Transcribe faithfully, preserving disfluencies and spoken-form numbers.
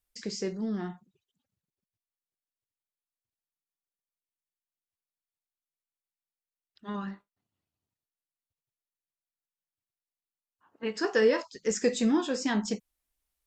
que c'est bon, hein. Ouais. Et toi d'ailleurs, t- est-ce que tu manges aussi un petit